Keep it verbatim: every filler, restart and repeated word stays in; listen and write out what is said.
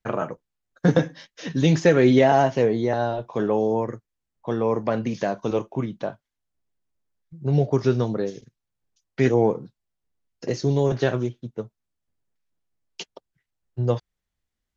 raro. Link se veía, se veía color, color bandita, color curita. No me acuerdo el nombre, pero es uno ya viejito. No